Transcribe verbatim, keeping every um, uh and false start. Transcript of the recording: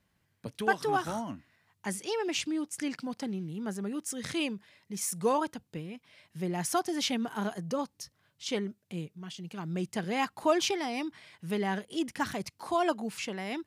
פתוח, פתוח. נכון. אז אם הם השמיעו צליל כמו תנינים, אז הם היו צריכים לסגור את הפה, ולעשות איזה שהם הרעדות של אה, מה שנקרא, מיתרי הקול שלהם, ולהרעיד ככה את כל הגוף שלהם,